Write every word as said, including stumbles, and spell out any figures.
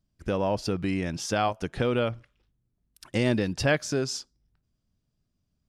They'll also be in South Dakota and in Texas.